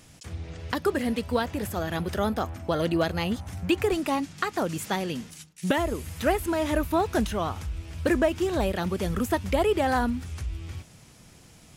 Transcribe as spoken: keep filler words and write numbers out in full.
Aku berhenti khawatir soal rambut rontok, walau diwarnai, dikeringkan, atau di-styling. Baru TRESemmé Hair Fall Control. Perbaiki helai rambut yang rusak dari dalam.